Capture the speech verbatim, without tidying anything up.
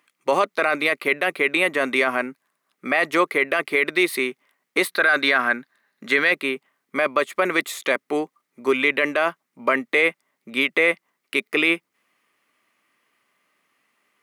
ਬਹੁਤ ਤਰ੍ਹਾਂ ਦੀਆਂ ਖੇਡਾਂ ਖੇਡੀਆਂ ਜਾਂਦੀਆਂ ਹਨ। ਮੈਂ ਜੋ ਖੇਡਾਂ ਖੇਡਦੀ ਸੀ ਇਸ ਤਰ੍ਹਾਂ ਦੀਆਂ ਹਨ, ਜਿਵੇਂ ਕਿ ਮੈਂ ਬਚਪਨ ਵਿੱਚ ਸਟੈਪੂ, ਗੁੱਲੀ ਡੰਡਾ, ਬੰਟੇ, ਗੀਟੇ, ਕਿੱਕਲੀ